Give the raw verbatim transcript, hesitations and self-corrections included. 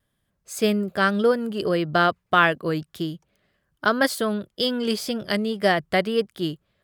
ꯁꯤꯟ ꯀꯥꯡꯂꯣꯟꯒꯤ ꯑꯣꯏꯕ ꯄꯥꯔꯛ ꯑꯣꯏꯈꯤ ꯑꯃꯁꯨꯡ ꯏꯪ ꯂꯤꯁꯤꯡ ꯑꯅꯤꯒ ꯇꯔꯦꯠꯀꯤ